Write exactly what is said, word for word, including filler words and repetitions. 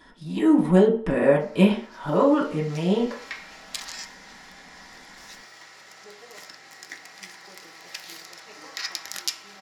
You will burn a hole in me.